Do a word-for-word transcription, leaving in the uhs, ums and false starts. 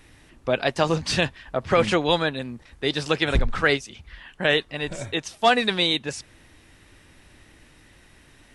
But I tell them to approach a woman, and they just look at me like I'm crazy, right? And it's it's funny to me, this